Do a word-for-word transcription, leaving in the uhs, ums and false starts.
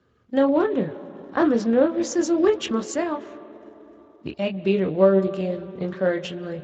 No wonder. I'm as nervous as a witch myself. The egg beater whirred again, encouragingly.